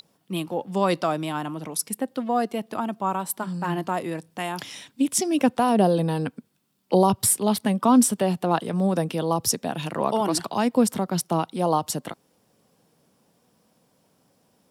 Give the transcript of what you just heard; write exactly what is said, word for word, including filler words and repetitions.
niin kuin voi toimia aina, mutta ruskistettu voi tietty aina parasta, mm. vähän tai yrttejä. Vitsi mikä täydellinen laps, lasten kanssa tehtävä ja muutenkin lapsiperheruoka, on. Koska aikuiset rakastaa ja lapset rakastaa.